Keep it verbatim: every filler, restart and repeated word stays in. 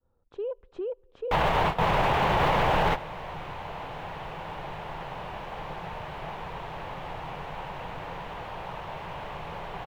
Cheep, cheep, cheep.